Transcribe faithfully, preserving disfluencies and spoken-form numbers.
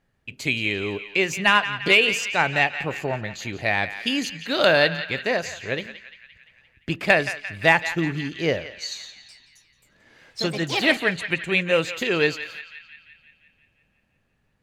to you is not based on that performance you have. He's good, get this, ready? Because that's who he is. So, so the, the difference between those two is